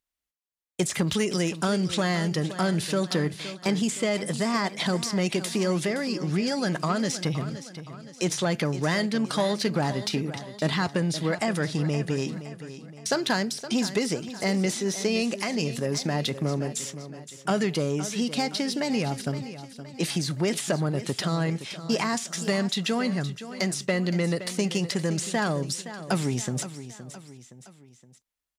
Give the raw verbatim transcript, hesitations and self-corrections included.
It's completely unplanned and unfiltered, and he said that helps make it feel very real and honest to him. It's like a random call to gratitude that happens wherever he may be. Sometimes he's busy and misses seeing any of those magic moments. Other days, he catches many of them. If he's with someone at the time, he asks them to join him and spend a minute thinking to themselves of reasons.